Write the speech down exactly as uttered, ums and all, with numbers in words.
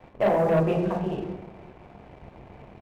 เดี๋ยวเดี๋ยวบินค่ะพี่